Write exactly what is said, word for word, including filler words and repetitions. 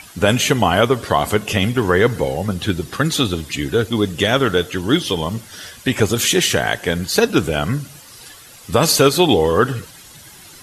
Then Shemaiah the prophet came to Rehoboam and to the princes of Judah who had gathered at Jerusalem because of Shishak, and said to them, Thus says the Lord,